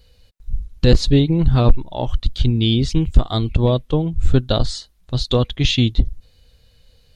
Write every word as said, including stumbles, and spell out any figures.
Deswegen haben auch die Chinesen Verantwortung für das, was dort geschieht.